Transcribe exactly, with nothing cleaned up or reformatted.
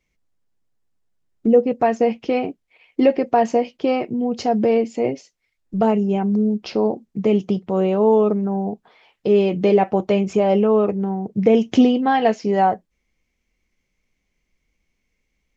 Lo que pasa es que, lo que pasa es que muchas veces varía mucho del tipo de horno, eh, de la potencia del horno, del clima de la ciudad.